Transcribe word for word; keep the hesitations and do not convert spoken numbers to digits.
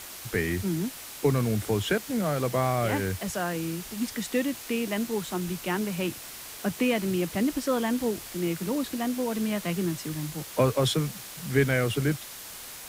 bage. Mm-hmm. Under nogle forudsætninger, eller bare... Ja, øh... altså, øh, vi skal støtte det landbrug, som vi gerne vil have. Og det er det mere plantebaserede landbrug, det mere økologiske landbrug og det mere regenerative landbrug. Og, og så vender jeg jo så lidt